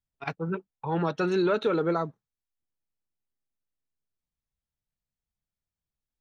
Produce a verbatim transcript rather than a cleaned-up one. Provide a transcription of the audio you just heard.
اعتزل، هو معتزل دلوقتي ولا بيلعب؟